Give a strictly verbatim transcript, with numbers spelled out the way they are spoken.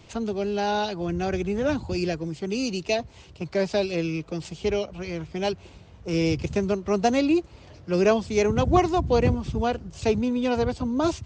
Con la gobernadora Cristina Naranjo y la Comisión Hídrica, que encabeza el, el consejero regional eh, Cristian Rondanelli, logramos llegar a un acuerdo, podremos sumar seis mil millones de pesos más